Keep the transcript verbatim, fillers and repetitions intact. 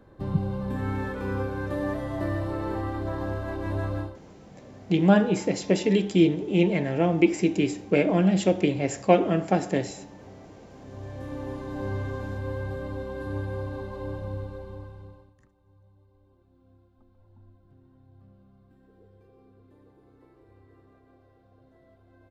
Demand is especially keen in and around big cities, where online shopping has caught on fastest.